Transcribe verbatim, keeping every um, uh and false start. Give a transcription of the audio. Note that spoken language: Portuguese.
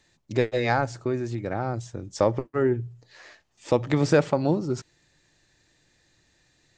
ganhar as coisas de graça, só por, só porque você é famoso?